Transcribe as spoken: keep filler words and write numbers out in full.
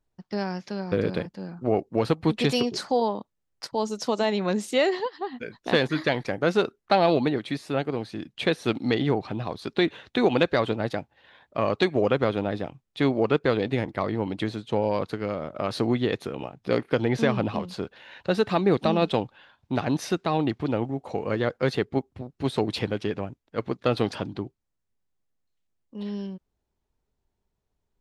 对啊，对啊，对啊，对对对，对啊，我我是不接受，毕竟错错是错在你们先。虽然是这样讲，但是当然我们有去吃那个东西，确实没有很好吃。对，对我们的标准来讲，呃，对我的标准来讲，就我的标准一定很高，因为我们就是做这个呃食物业者嘛，这肯定是要很嗯嗯好吃。但是它没有到那嗯种难吃到你不能入口而要而且不不不收钱的阶段，而不那种程度。嗯，